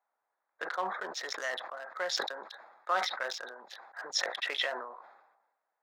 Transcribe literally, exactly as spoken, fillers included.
The conference is led by a President, Vice President, and Secretary General.